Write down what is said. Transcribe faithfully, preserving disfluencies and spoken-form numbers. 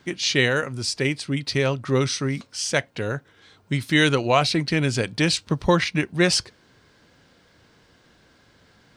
share of the state's retail grocery sector. We fear that Washington is at disproportionate risk